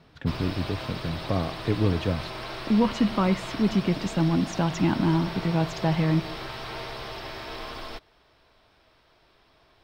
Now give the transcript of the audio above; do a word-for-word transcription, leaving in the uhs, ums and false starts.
It's completely different thing, but it will adjust. What advice would you give to someone starting out now with regards to their hearing?